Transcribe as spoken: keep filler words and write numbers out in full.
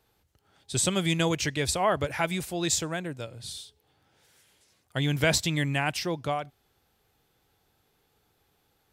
So some of you know what your gifts are, but have you fully surrendered those? Are you investing your natural God